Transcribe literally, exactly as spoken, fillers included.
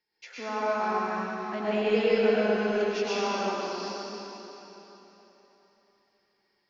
Try, a native of the village Charles.